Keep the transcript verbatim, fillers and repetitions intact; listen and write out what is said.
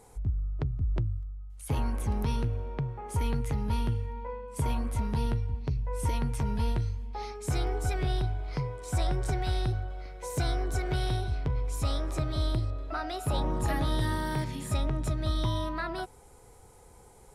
Sing to me, sing to me, sing to me, sing to me, sing to me, sing to me, sing to me, sing to me, mommy, sing to me, sing to me, mommy.